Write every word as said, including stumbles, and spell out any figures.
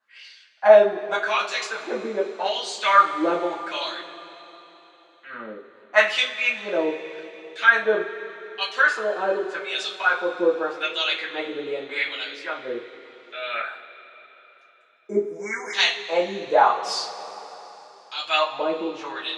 And the context of him being an all-star level guard. Mm. And him being, you know, kind of a personal idol to me as a five foot four person that thought I could make it in the N B A when I was younger. Uh, if you had any doubts about Michael Jordan